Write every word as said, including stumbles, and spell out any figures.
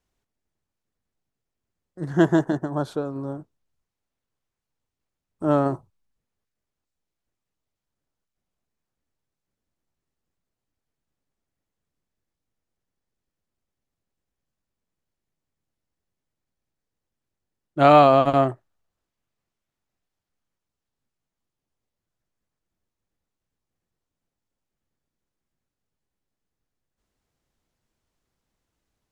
ما شاء الله. اه. اه. اه.